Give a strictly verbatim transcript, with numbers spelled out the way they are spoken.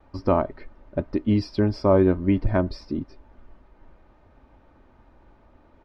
Dyke, at the eastern side of Wheathampstead.